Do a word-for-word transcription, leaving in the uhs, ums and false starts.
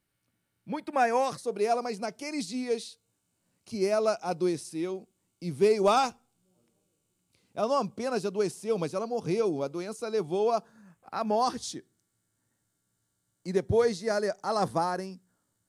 muito maior sobre ela, mas naqueles dias que ela adoeceu e veio a... Ela não apenas adoeceu, mas ela morreu. A doença levou-a à morte. E depois de a lavarem